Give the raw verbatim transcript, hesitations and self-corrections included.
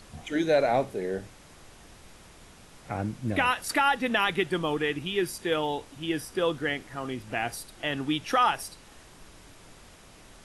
threw that out there. Um, no. Scott Scott did not get demoted. He is still he is still Grant County's best, and we trust